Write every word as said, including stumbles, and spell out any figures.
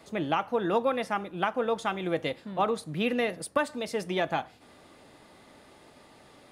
इसमें लाखों लोगों ने शामिल लाखों लोग शामिल हुए थे और उस भीड़ ने स्पष्ट मैसेज दिया था